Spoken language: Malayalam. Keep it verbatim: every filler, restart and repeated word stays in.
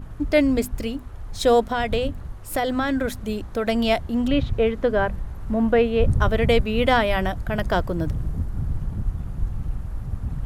ടെൻ മിസ്ത്രി, ശോഭ ഡെ, സൽമാൻ റുഷ്ദി തുടങ്ങിയ ഇംഗ്ലീഷ് എഴുത്തുകാർ മുംബൈയെ അവരുടെ വീടായാണ് കണക്കാക്കുന്നത്.